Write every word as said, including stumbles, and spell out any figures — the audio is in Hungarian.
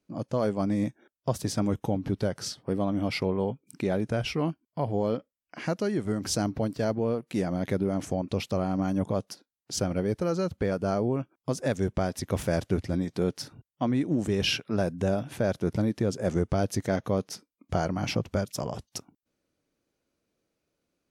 a tajvani, azt hiszem, hogy Computex, vagy valami hasonló kiállításról, ahol hát a jövőnk szempontjából kiemelkedően fontos találmányokat szemrevételezett, például az evőpálcika fertőtlenítőt, ami ú vés leddel fertőtleníti az evőpálcikákat pár másodperc alatt.